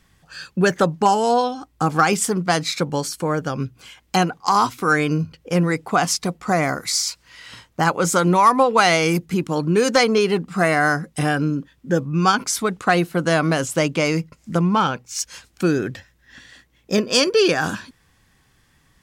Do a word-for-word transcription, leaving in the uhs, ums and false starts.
with a bowl of rice and vegetables for them, and offering in request of prayers. That was a normal way. People knew they needed prayer, and the monks would pray for them as they gave the monks food. In India,